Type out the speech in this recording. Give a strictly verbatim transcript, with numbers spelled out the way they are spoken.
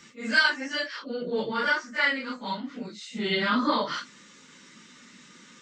你知道，其实我我我当时在那个黄浦区，然后